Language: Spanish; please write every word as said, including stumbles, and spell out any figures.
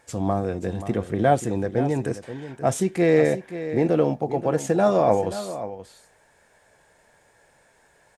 son más de- del estilo freelancer, independientes. Así que viéndolo un poco por ese lado, a vos.